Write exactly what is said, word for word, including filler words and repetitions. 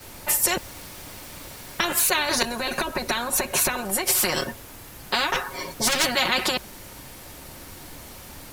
Apprentissage de nouvelles compétences qui semblent difficiles. un. J'évite de hacker